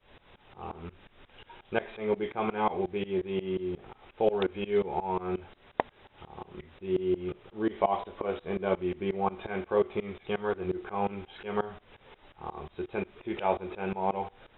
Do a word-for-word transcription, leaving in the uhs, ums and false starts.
Um, next thing will be coming out will be the full review on um, the Reef Octopus N W B one ten protein skimmer, the new cone skimmer. Um, it's a two thousand ten model.